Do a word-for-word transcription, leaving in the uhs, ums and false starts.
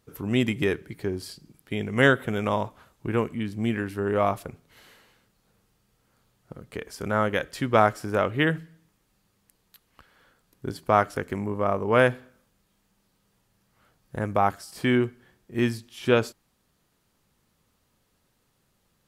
for me to get, because being American and all, we don't use meters very often. Okay, so now I got two boxes out here. This box I can move out of the way. And box two is just